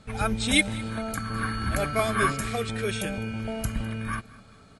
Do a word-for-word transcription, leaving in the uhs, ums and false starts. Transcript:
I'm cheap, and I found this couch cushion.